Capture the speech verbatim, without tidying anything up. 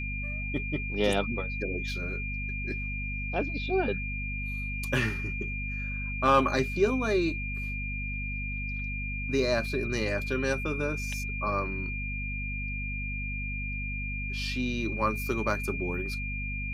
Yeah, of course. Like shit. As he should. um, I feel like the after in the aftermath of this, um, she wants to go back to boarding school.